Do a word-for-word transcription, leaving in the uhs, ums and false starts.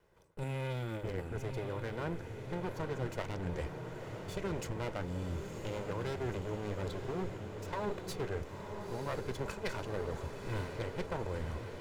음. 네, 그래서 이제 열애는 행복하게 살 줄 알았는데 실은 조나단이 열애를 이용해가지고 사업체를 뭔가 이렇게 좀 크게 가져가려고 음. 네, 했던 거예요.